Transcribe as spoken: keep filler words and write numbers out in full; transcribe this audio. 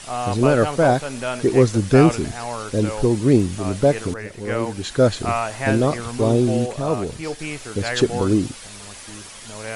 As a matter of fact, it was the Densons and the Pilgrims and the Beckhams that were under discussion, and not Flying V Cowboys, as Chip believed.